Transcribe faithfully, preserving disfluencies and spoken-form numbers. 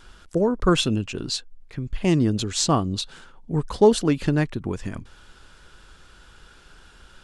Four personages, companions or sons, were closely connected with him.